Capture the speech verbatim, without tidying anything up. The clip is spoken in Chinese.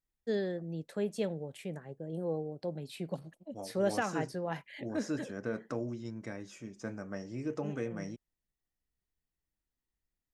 是你推荐我去哪一个？因为我都没去过，我除了上海我是之外。我是觉得都应该去，真的每一个东北每嗯一